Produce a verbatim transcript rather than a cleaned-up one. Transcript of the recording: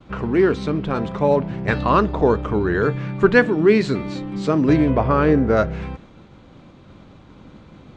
Career is sometimes called an encore career for different reasons, some leaving behind the